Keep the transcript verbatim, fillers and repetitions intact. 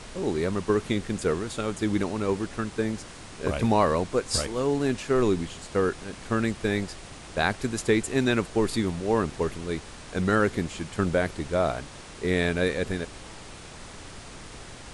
slowly, I'm a Burkean conservative, so I would say we don't want to overturn things uh, right. tomorrow, but right. slowly and surely we should start uh, turning things back to the states. And then, of course, even more importantly, Americans should turn back to God. And I, I think that